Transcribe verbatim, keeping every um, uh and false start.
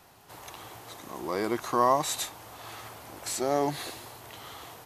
Just going to lay it across like so.